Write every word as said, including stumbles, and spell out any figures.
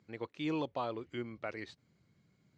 niin kuin kilpailuympäristö